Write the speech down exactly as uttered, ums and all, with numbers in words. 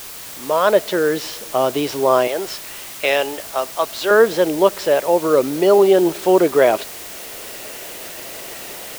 monitors uh, these lions and uh, observes and looks at over a million photographs.